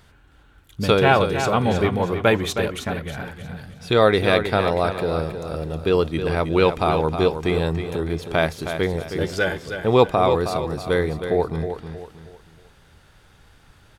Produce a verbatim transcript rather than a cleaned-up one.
mentality. So, so I'm going to be more of a baby steps kind of guy. So he already had kind of like a, an ability to have willpower built in through his past experiences. Exactly. And willpower is always very important.